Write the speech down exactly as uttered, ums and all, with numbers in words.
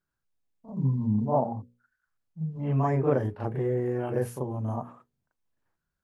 うん、まあ、にまいぐらい食べられそうな